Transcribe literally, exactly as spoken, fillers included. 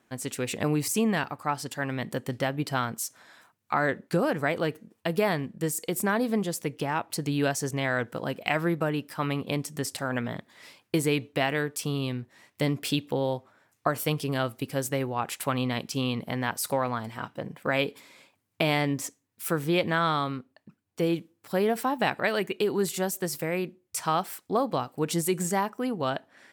situation. And we've seen that across the tournament, that the debutantes are good, right? Like, again, this, it's not even just the gap to the U S is narrowed, but like everybody coming into this tournament is a better team than people are thinking of because they watched twenty nineteen and that scoreline happened, right? And for Vietnam, they played a five back, right? Like, it was just this very tough low block, which is exactly what